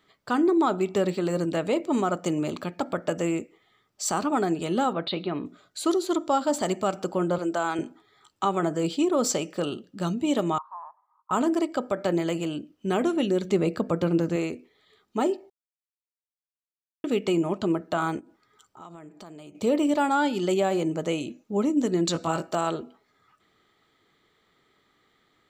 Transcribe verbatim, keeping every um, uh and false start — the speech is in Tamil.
கண்ணம்மா வீட்டருகில் இருந்த வேப்ப மரத்தின் மேல் கட்டப்பட்டது. சரவணன் எல்லாவற்றையும் சுறுசுறுப்பாக சரிபார்த்து கொண்டிருந்தான். அவனது ஹீரோ சைக்கிள் கம்பீரமாக அலங்கரிக்கப்பட்ட நிலையில் நடுவில் நிறுத்தி வைக்கப்பட்டிருந்தது. மைக் வீட்டை நோட்டமிட்டான். அவன் தன்னை தேடுகிறானா இல்லையா என்பதை ஒளிந்து நின்று பார்த்தாள்.